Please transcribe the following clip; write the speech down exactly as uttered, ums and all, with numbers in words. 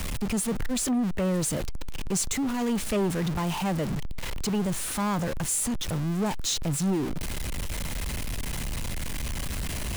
because the person who bears it is too highly favored by heaven to be the father of such a wretch as you.